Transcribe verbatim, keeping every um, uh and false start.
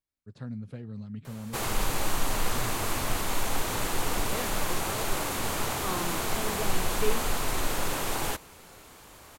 returning the favor and let me come on this. Um, and then they